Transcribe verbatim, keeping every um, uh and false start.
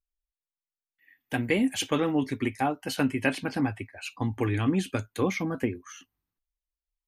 També es poden multiplicar altres entitats matemàtiques, com polinomis, vectors o matrius.